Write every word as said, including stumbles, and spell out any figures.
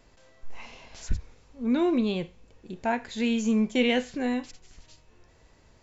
ну мне и так жизнь интересная.